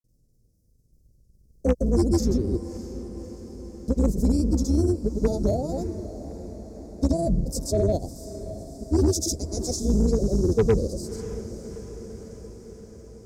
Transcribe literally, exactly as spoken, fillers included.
off. We just actually really understood this.